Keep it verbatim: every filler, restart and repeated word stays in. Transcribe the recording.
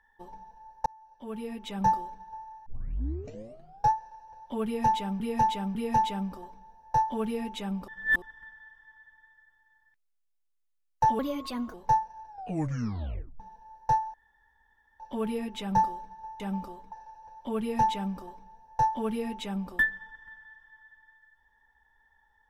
Audio Jungle. Audio Jungle. Audio Jungle. Audio Jungle. Audio Jungle. Audio. Audio Jungle. Jungle. Audio Jungle. Audio Jungle.